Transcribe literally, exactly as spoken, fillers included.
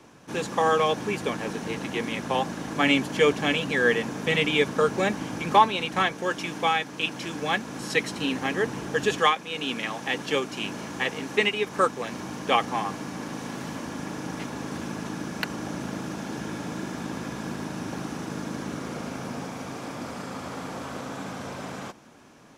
this car at all, please don't hesitate to give me a call. My name's Joe Tunney here at Infiniti of Kirkland. You can call me anytime, four two five, eight two one, one six zero zero, or just drop me an email at joet at infiniti of kirkland dot com.